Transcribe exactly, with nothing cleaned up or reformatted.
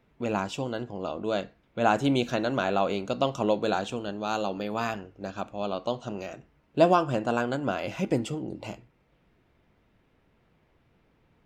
เวลาช่วงนั้นของเราด้วยเวลาที่มีใครนัดหมายเราเองก็ต้องเคารพเวลาช่วงนั้นว่าเราไม่ว่างนะครับเพราะว่าเราต้องทำงานและวางแผนตารางนัดหมายให้เป็นช่วงอื่นแทน